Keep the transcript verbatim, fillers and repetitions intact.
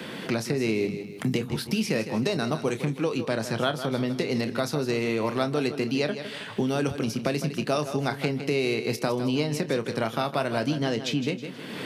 clase de, de justicia, de condena, ¿no? Por ejemplo, y para cerrar solamente, en el caso de Orlando Letelier, uno de los principales implicados fue un agente estadounidense, pero que trabajaba para la DINA de Chile,